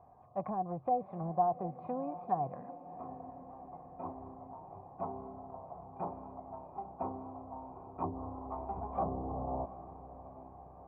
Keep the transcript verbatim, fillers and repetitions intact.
A conversation with author Chewy Snyder.